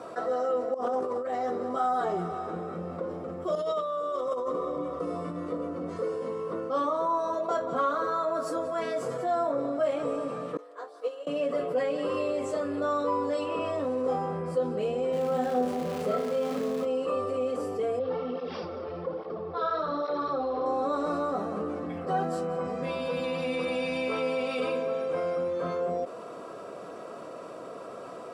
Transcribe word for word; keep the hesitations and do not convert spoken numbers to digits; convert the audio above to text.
The one ran mine. Oh, all my powers wasted away. I feel the place and lonely look, so mirror telling me this day. Oh, touch me.